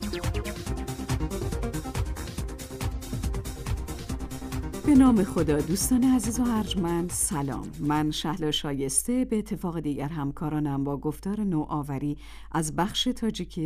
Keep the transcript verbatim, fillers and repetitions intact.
به نام خدا. دوستان عزیز و ارجمند سلام. من شهلا شایسته به اتفاق دیگر همکارانم با گفتار نوآوری از بخش تاجیکی